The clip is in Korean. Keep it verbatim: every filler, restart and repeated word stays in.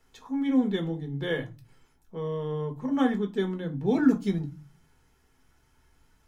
흥미로운 대목인데 어, 코로나십구 때문에 뭘 느끼는지